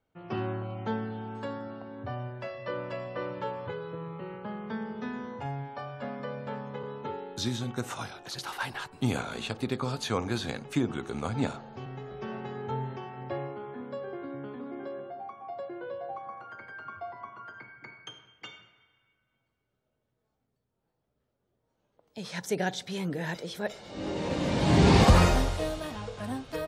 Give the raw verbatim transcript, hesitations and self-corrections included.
Sie sind gefeuert. Es ist doch Weihnachten. Ja, ich habe die Dekoration gesehen. Viel Glück im neuen Jahr. Ich habe Sie gerade spielen gehört. Ich wollte...